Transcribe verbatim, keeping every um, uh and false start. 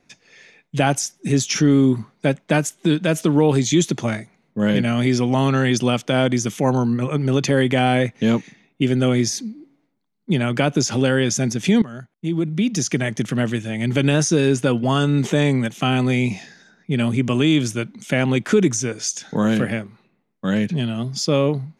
that's his true, that that's the, that's the role he's used to playing. Right. You know, he's a loner. He's left out. He's a former mil- military guy. Yep. Even though he's, you know, got this hilarious sense of humor, he would be disconnected from everything. And Vanessa is the one thing that finally, you know, he believes that family could exist right. for him. Right. You know, so